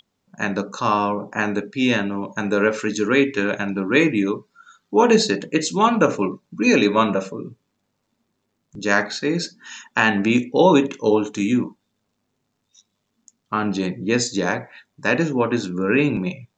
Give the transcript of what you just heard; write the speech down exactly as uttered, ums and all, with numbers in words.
and the car and the piano and the refrigerator and the radio. What is it? It's wonderful, really wonderful. Jack says, and we owe it all to you. Aunt Jane, yes, Jack, that is what is worrying me.